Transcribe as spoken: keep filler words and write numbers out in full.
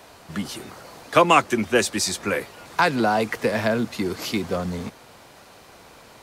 Be him. Come act in Thespis' play. I'd like to help you, Hidoni.